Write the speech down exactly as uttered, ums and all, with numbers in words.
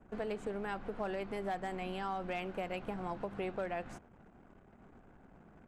पहले शुरू में आपके फॉलो इतने ज़्यादा नहीं है और ब्रांड कह रहा है कि हम आपको फ्री प्रोडक्ट्स